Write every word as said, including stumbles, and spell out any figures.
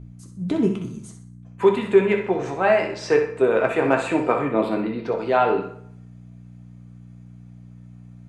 de l'Église. Faut-il tenir pour vrai cette affirmation parue dans un éditorial